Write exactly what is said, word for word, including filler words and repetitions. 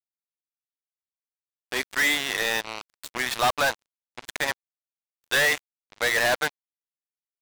Day three in Swedish Lapland. Today, make it happen.